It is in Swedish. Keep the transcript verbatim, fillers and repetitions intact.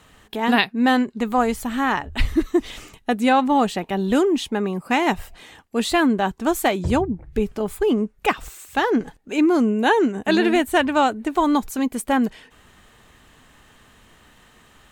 Nej. Men det var ju så här att jag var och käkade lunch med min chef och kände att det var så här jobbigt att få in gaffeln i munnen. Mm. Eller du vet, så här, det, var, det var något som inte stämde.